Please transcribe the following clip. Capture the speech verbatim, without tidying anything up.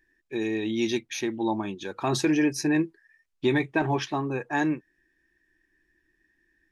e, yiyecek bir şey bulamayınca. Kanser hücresinin yemekten hoşlandığı en